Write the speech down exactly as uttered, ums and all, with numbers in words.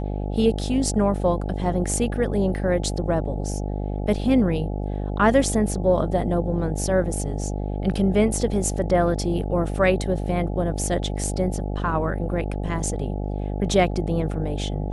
he accused Norfolk of having secretly encouraged the rebels. But Henry, either sensible of that nobleman's services, and convinced of his fidelity, or afraid to offend one of such extensive power and great capacity, rejected the information.